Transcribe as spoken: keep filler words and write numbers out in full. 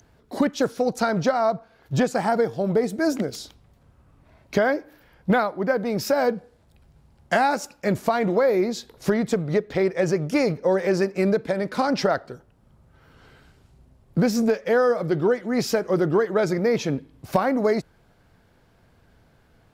quit your full-time job just to have a home-based business. Okay? Now, with that being said, ask and find ways for you to get paid as a gig or as an independent contractor. This is the era of the Great Reset or the Great Resignation. Find ways